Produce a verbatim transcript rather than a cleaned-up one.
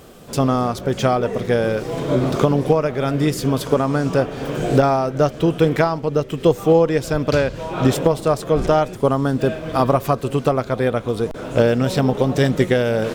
Persona speciale perché con un cuore grandissimo, sicuramente da, da tutto in campo, da tutto fuori, è sempre disposto ad ascoltarti, sicuramente avrà fatto tutta la carriera così. Eh, noi siamo contenti che